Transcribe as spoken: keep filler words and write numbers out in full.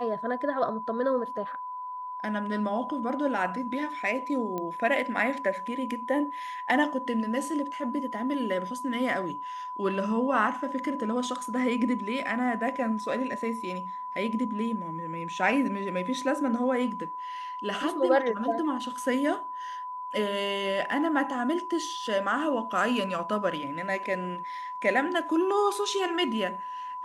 فانا كده هبقى مطمنه ومرتاحه. انا من المواقف برضو اللي عديت بيها في حياتي وفرقت معايا في تفكيري جدا. انا كنت من الناس اللي بتحب تتعامل بحسن نية قوي، واللي هو عارفة فكرة اللي هو الشخص ده هيكذب ليه. انا ده كان سؤالي الاساسي يعني، هيكذب ليه؟ ما ما- مش عايز، مش- ما فيش لازمة ان هو يكذب. مفيش لحد ما مبرر اتعاملت فعلا. مع شخصية آه، انا ما تعاملتش معاها واقعيا يعتبر، يعني انا كان كلامنا كله سوشيال ميديا.